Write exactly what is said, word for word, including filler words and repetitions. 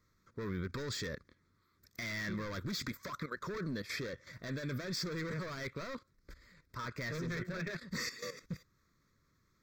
where we would bullshit. And we're like, we should be fucking recording this shit. And then eventually we're like, well, podcasting.